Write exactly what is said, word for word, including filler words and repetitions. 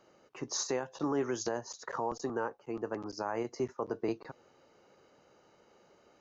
Could certainly resist causing that kind of anxiety for the baker.